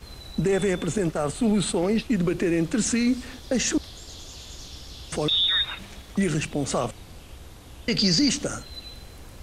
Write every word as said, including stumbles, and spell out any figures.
devem apresentar soluções e debater entre si as soluções irresponsáveis. É que exista